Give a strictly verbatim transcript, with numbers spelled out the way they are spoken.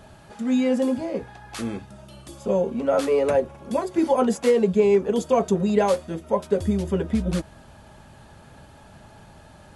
three years in the game. Mm. So, you know what I mean? Like, once people understand the game, it'll start to weed out the fucked up people from the people who